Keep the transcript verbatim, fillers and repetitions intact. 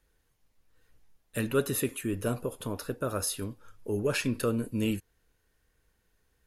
Elle doit effectuer d'importantes réparations au Washington Navy.